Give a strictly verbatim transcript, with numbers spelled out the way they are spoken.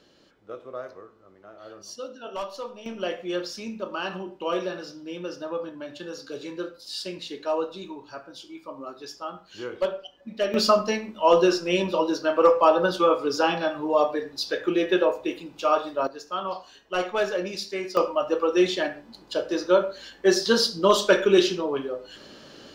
That's what I've heard. I mean, I, I don't know. So there are lots of names, like we have seen the man who toiled and his name has never been mentioned is Gajendra Singh Shekhawat, who happens to be from Rajasthan. Yes. But let me tell you something, all these names, all these member of parliaments who have resigned and who have been speculated of taking charge in Rajasthan, or likewise any states of Madhya Pradesh and Chhattisgarh, it's just no speculation over here.